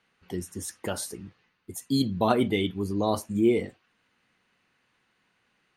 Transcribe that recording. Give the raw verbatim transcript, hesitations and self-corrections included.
It's disgusting. Its eat-by date was last year.